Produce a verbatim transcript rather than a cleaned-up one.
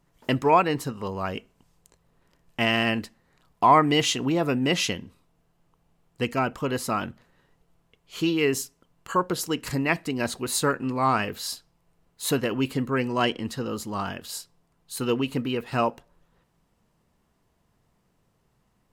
and brought into the light. And our mission, we have a mission that God put us on. He is purposely connecting us with certain lives so that we can bring light into those lives, so that we can be of help